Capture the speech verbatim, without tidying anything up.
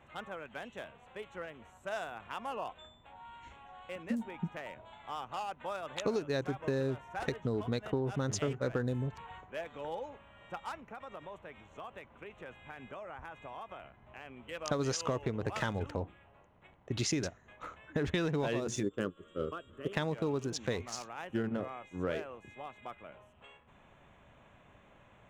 Hunter Adventures featuring Sir Hammerlock. In this week's tale, our hard-boiled heroes oh look, they added the Techno-Mechomancer, whatever her name was. Their goal? To uncover the most exotic creatures Pandora has to offer and give that was a scorpion with a camel toe. Did you see that? It really was. I didn't see the camel toe. The camel toe was its face. You're not right.